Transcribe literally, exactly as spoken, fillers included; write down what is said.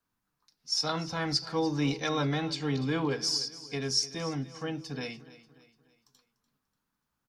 Sometimes called the Elementary Lewis, it is still in print today.